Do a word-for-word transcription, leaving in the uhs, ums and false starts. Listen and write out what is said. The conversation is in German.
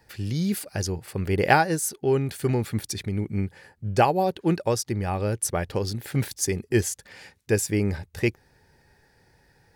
lief, also vom W D R ist und fünfundfünfzig Minuten dauert und aus dem Jahre zweitausendfünfzehn ist. Deswegen trägt